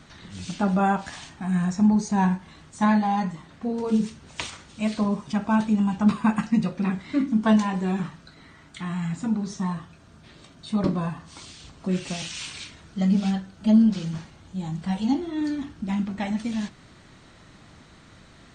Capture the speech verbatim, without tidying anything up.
tabak, uh, sambusa, salad, pool, eto, chapati na mataba, joke lang, empanada, uh, sambusa, shorba, kuikat. Lagi mga ganun din. Yan, kain na na. Dahil pagkain na sila.